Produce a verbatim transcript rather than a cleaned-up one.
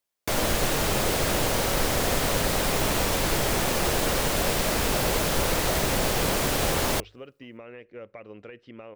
Štvrtý mal nejak, pardon, tretí mal